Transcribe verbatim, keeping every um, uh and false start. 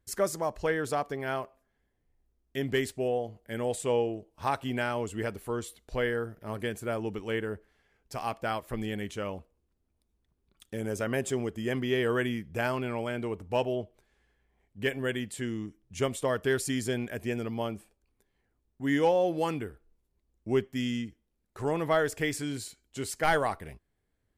discuss about players opting out in baseball and also hockey now, as we had the first player, and I'll get into that a little bit later, to opt out from the N H L. And as I mentioned, with the N B A already down in Orlando with the bubble, getting ready to jumpstart their season at the end of the month, we all wonder, with the coronavirus cases just skyrocketing,